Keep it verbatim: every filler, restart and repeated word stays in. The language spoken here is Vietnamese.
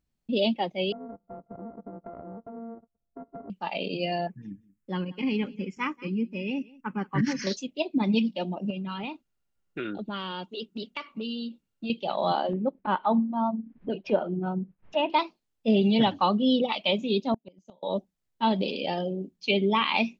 Thì em cảm thấy phải ờ, Ừ. làm mấy cái hành động thể xác kiểu như thế, hoặc là có một số chi tiết mà như kiểu mọi người nói ấy, Ừ. mà bị bị cắt đi, như kiểu ờ, lúc mà ông ờ, đội trưởng ờ, chết ấy, thì hình như Ừ. là có ghi lại cái gì trong quyển sổ ờ, để ờ, truyền lại.